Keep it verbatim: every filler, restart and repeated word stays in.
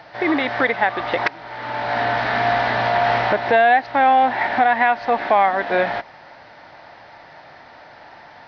Seem to be a pretty happy chicken. But uh, that's what, all, what I have so far. The